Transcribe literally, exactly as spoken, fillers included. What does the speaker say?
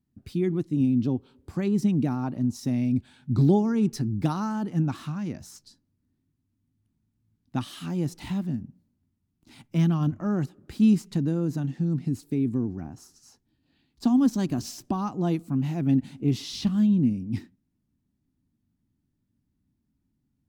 appeared with the angel, praising God and saying, "Glory to God in the highest, the highest heaven, and on earth peace to those on whom his favor rests." It's almost like a spotlight from heaven is shining